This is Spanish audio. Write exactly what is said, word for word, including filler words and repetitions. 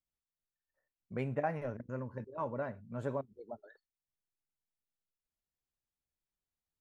veinte años que no sale un G T A o por ahí. No sé cuánto, cuánto es.